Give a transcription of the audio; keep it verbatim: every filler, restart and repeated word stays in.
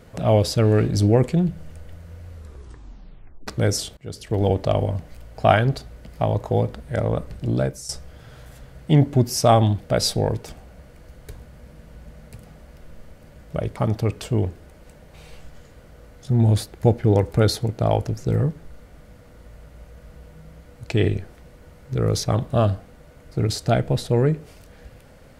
Our server is working. Let's just reload our client, our code, and let's input some password like Hunter two, the most popular password out of there. Okay, there are some, ah, there's typo, sorry.